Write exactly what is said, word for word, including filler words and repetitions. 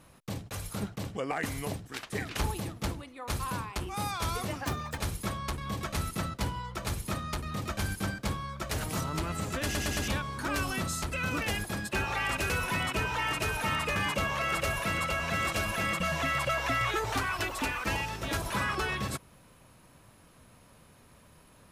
Well, I'm not pretending. I'm going to ruin your eyes. Mom! I'm a fish up college student.